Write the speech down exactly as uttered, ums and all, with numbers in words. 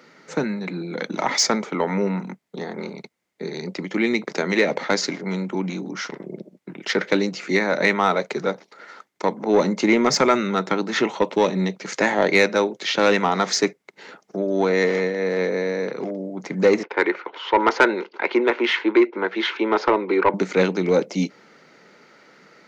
فن ال- الأحسن في العموم يعني. آه، انت بتقولي انك بتعملي أبحاث اليومين دول، وش- والشركة اللي انت فيها قايمة على كده. طب هو انت ليه مثلا ما تاخديش الخطوة انك تفتحي عيادة وتشتغلي مع نفسك و... وتبدأي تتعرفي، خصوصا مثلا اكيد ما فيش في بيت ما فيش فيه مثلا بيربي فراخ دلوقتي.